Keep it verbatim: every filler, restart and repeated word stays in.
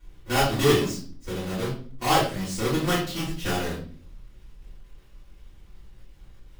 That is, said another, I think so with my teeth chatter.